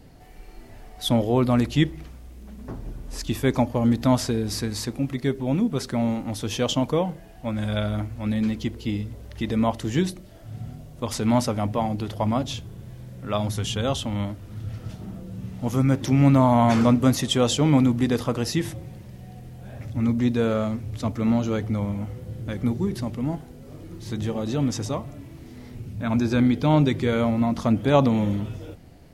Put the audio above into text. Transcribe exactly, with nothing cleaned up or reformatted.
son rôle dans l'équipe. Ce qui fait qu'en première mi-temps, c'est compliqué pour nous parce qu'on on se cherche encore. On est, on est une équipe qui, qui démarre tout juste. Forcément, ça ne vient pas en deux trois matchs. Là, on se cherche. On, on veut mettre tout le monde en, dans de bonnes situations, mais on oublie d'être agressif. On oublie de tout simplement jouer avec nos, avec nos couilles, tout simplement. C'est dur à dire, mais c'est ça. Et en deuxième mi-temps, dès qu'on est en train de perdre, on,